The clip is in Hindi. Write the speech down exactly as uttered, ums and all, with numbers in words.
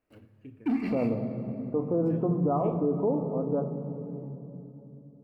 ठीक है चलो, तो फिर तुम जाओ देखो और जब